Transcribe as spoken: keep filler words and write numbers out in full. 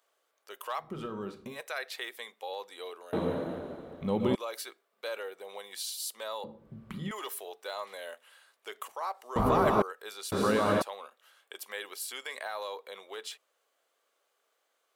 The Crop Preserver's anti-chafing ball deodorant. Nobody likes it better than when you smell beautiful down there. The Crop Reviver is a spray-on toner. It's made with soothing aloe and witch